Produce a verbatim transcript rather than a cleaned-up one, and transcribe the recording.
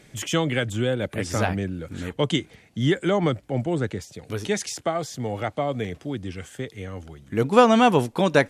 Réduction graduelle après exact. cent mille. Là, Mais... OK. Il, là, on me, on me pose la question. Vas-y. Qu'est-ce qui se passe si mon rapport d'impôt est déjà fait et envoyé? Le gouvernement va vous contacter